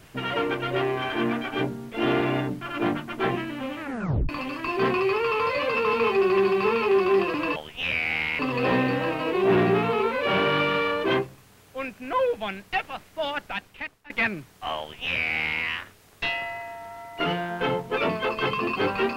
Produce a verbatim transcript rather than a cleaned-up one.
And no one ever thought that cat again. Oh, yeah.